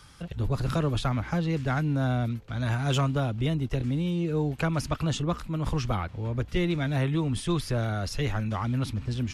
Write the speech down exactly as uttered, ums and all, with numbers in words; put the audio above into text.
دوك وقت نقرر باش نعمل حاجه يبدا عندنا معناها اجندا بيان ديترميني وكان ما سبقناش الوقت ما نخرج بعد، وبالتالي معناها اليوم سوسه صحيح عنده عام ونص ما تنجمش